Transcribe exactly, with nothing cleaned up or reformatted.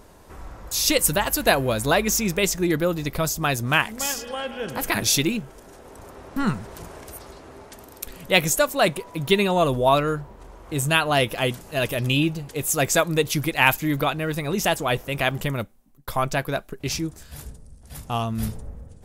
Shit, so that's what that was. Legacy is basically your ability to customize Max. That's kind of shitty. Hmm. Yeah, because stuff like getting a lot of water is not like I like a need. It's like something that you get after you've gotten everything. At least that's what I think. I haven't came into contact with that issue. Um,